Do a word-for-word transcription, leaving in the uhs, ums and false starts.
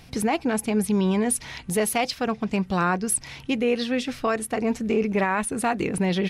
né, que nós temos em Minas, dezessete foram contemplados e deles Juiz de Fora está dentro dele, graças a Deus, né? Juiz